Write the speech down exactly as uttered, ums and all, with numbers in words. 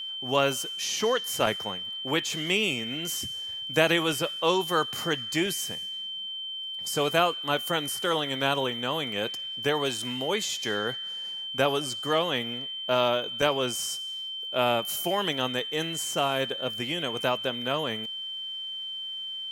was short cycling, which means that it was overproducing. So without my friends Sterling and Natalie knowing it, there was moisture that was growing, uh, that was uh, forming on the inside of the unit without them knowing.